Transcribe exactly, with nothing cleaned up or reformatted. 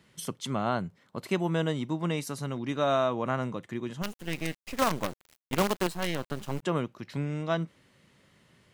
수 없지만 어떻게 보면은 이 부분에 있어서는 우리가 원하는 것 그리고 이제 선수들에게 필요한 것 이런 것들 사이에 어떤 정점을 그 중간